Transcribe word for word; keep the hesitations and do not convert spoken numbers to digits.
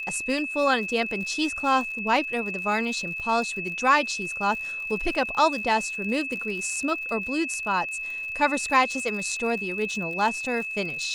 A spoonful on a dampened cheesecloth, wiped over the varnish and polished with a dry cheesecloth, will pick up all the dust, remove the grease, smoked or blued spots, cover scratches, and restore the original luster finish.